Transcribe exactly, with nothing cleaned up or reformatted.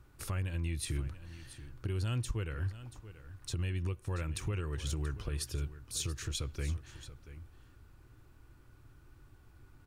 find it on YouTube. But it was on Twitter. So maybe look for it on Twitter, which is a weird place to search for something.